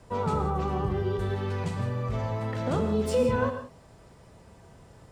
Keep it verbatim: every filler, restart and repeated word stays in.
こんにちは。